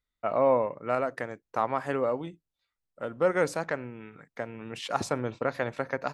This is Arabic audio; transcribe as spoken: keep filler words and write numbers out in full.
اه لا لا، كانت طعمها حلو قوي. البرجر الصراحة كان كان مش احسن من الفراخ، يعني الفراخ كانت